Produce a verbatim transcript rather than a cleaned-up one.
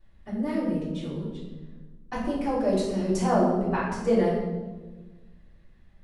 And now, Lady George, I think I'll go to the hotel and be back to dinner.